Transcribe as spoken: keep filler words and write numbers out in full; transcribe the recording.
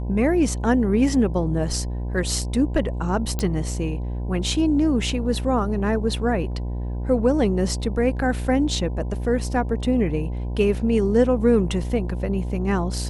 Mary's unreasonableness, her stupid obstinacy when she knew she was wrong and I was right, her willingness to break our friendship at the first opportunity gave me little room to think of anything else.